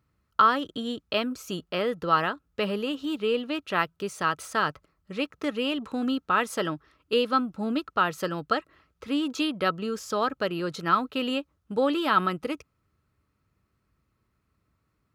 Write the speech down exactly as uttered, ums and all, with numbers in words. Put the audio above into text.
आई E M C L द्वारा पहले ही railway track के साथ साथ रिक्त रेल भूमि पार्सलों एवं भूमिक पार्सलों पर थ्री जी डब्ल्यू सौर परियोजनाओं के लिए बोली आमंत्रित